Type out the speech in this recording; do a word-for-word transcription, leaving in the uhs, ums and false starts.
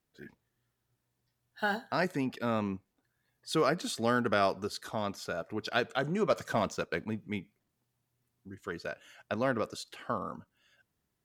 Huh? I think, um, so I just learned about this concept, which I, I knew about the concept. Let me rephrase that. I learned about this term.